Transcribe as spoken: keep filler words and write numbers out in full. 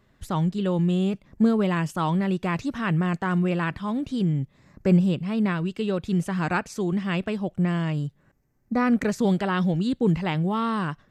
สองกิโลเมตรเมื่อเวลาสองนาฬิกาที่ผ่านมาตามเวลาท้องถิ่นเป็นเหตุให้นาวิกโยธินสหรัฐสูญหายไปหกนายด้านกระทรวงกลาโหมญี่ปุ่นแถลงว่า